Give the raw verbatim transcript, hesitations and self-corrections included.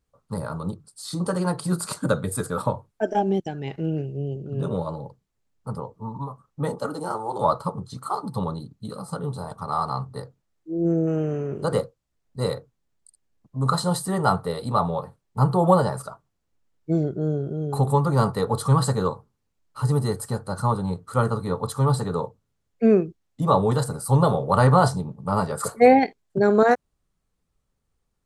ね、あの、に身体的な傷つけられたら別ですけど、あ、ダメダメ。うんうんうん。でも、あの、なんだろう、ま、メンタル的なものは多分時間とともに癒されるんじゃないかな、なんて。うーん。だって、で、昔の失恋なんて今もう何とも思わないじゃないですか。うんうんうん。高校の時なんて落ち込みましたけど、初めて付き合った彼女に振られた時は落ち込みましたけど、うん。今思い出したらそんなもん笑い話にもならないじゃないですか。ね、名前